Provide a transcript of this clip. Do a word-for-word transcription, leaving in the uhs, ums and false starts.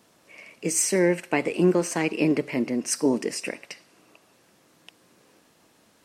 is served by the Ingleside Independent School District.